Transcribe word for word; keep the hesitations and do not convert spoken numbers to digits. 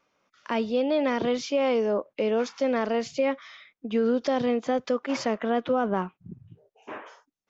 Aienen harresia edo erosten harresia judutarrentzat toki sakratua da.